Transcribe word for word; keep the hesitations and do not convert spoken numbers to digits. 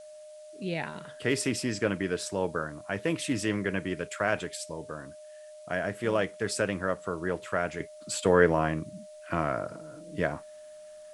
Yeah. K C C is going to be the slow burn. I think she's even going to be the tragic slow burn. I, I feel like they're setting her up for a real tragic storyline. Uh, yeah.